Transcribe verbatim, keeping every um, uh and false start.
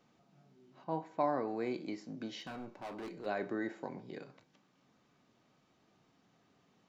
How far away is Bishan Public Library from here?